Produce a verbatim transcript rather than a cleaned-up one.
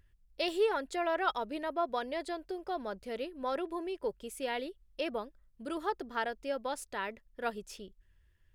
ଏହି ଅଞ୍ଚଳର ଅଭିନବ ବନ୍ୟଜନ୍ତୁଙ୍କ ମଧ୍ୟରେ ମରୁଭୂମି କୋକିଶିଆଳି ଏବଂ ବୃହତ୍ ଭାରତୀୟ ବଷ୍ଟାର୍ଡ ରହିଛି ।